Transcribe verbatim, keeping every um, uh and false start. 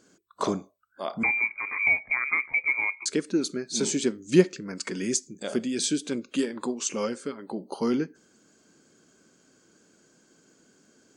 kun. Nej. Beskæftiges med, så mm. synes jeg virkelig, man skal læse den, ja. Fordi jeg synes, den giver en god sløjfe og en god krølle.